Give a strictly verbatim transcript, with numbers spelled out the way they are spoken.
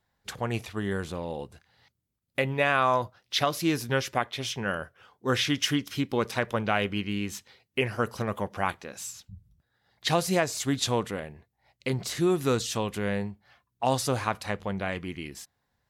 twenty-three years old. And now Chelsea is a nurse practitioner where she treats people with type one diabetes in her clinical practice. Chelsea has three children, and two of those children also have type one diabetes.